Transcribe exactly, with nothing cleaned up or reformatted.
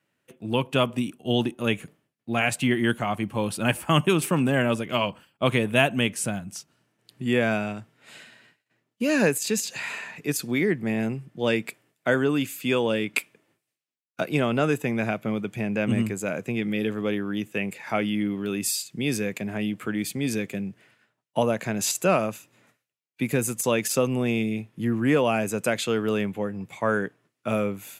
looked up the old, like, last year Ear Coffee post, and I found it was from there, and I was like, oh, okay, that makes sense. Yeah. Yeah, it's just, it's weird, man. Like, I really feel like, uh, you know, another thing that happened with the pandemic mm-hmm. is that I think it made everybody rethink how you release music and how you produce music and all that kind of stuff, because it's like suddenly you realize that's actually a really important part of